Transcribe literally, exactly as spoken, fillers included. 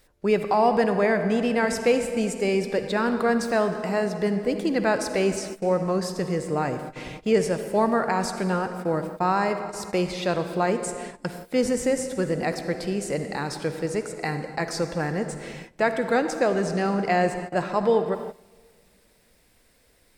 We have all been aware of needing our space these days, but John Grunsfeld has been thinking about space for most of his life. He is a former astronaut for five space shuttle flights, a physicist with an expertise in astrophysics and exoplanets. Doctor Grunsfeld is known as the Hubble